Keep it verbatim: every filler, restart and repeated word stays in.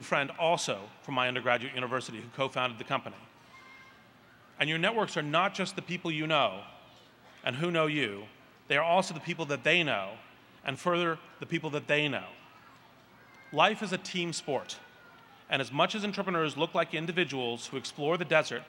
friend also from my undergraduate university who co-founded the company. And your networks are not just the people you know and who know you, they are also the people that they know, and further, the people that they know. Life is a team sport, and as much as entrepreneurs look like individuals who explore the desert